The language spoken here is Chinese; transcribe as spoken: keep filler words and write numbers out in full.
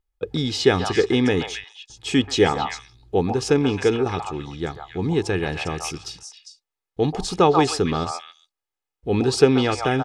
意象这个 image 去讲我们的生命跟蜡烛一样，我们也在燃烧自己。我们不知道为什么我们的生命要单